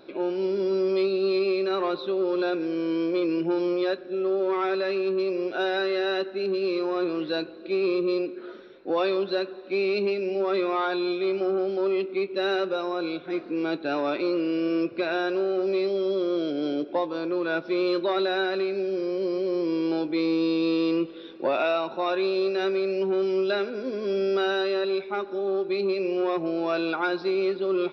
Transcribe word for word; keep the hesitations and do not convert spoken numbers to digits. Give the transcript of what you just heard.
أميين رسولا منهم يتلو عليهم آياته ويزكيهم ويزكيهم ويعلمهم الكتاب والحكمة وإن كانوا من قبل لفي ضلال مبين وآخرين منهم لما يلحقوا بهم وهو العزيز الحكيم.